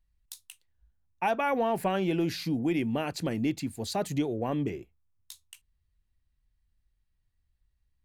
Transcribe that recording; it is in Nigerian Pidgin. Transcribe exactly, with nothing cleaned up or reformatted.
I buy one fine yellow shoe wey dey match my native for Saturday Owambe.